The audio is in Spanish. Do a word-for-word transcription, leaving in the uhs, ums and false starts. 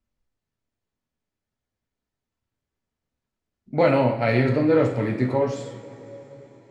Bueno, ahí es donde los políticos